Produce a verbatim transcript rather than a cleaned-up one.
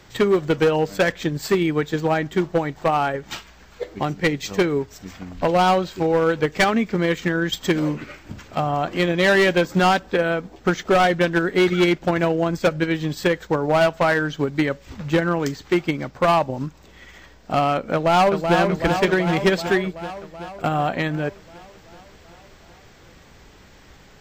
two of the bill, section C, which is line two point five on page two, allows for the county commissioners to, uh, in an area that's not uh, prescribed under eighty-eight point oh one subdivision six, where wildfires would be, a, generally speaking, a problem, uh, allows, allows them, allows, considering allows, the history allows, allows, uh, and the